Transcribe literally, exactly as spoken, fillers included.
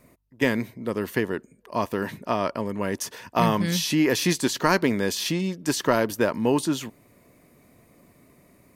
again, another favorite author, uh, Ellen White, um, mm-hmm. she, as she's describing this, she describes that Moses